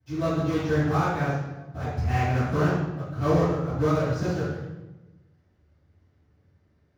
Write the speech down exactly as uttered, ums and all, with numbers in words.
Do you love the J Train podcast? By tagging a friend, a coworker, a brother, a sister.